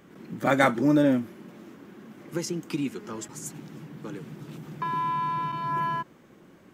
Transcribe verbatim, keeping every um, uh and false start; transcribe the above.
Vagabunda, né? Vai ser incrível, tá, Osman? Valeu.